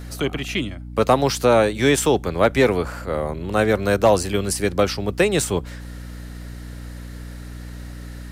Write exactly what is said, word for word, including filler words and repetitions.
С той причине. Потому что ю эс Open, во-первых, наверное, дал зеленый свет большому теннису.